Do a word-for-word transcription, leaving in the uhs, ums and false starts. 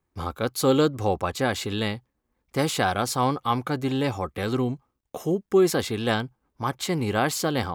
म्हाका चलत भोंवपाचें आशिल्लें त्या शारासावन आमकां दिल्लें होटॅल रूम खूब पयस आशिल्ल्यान मातशें निराश जालें हांव.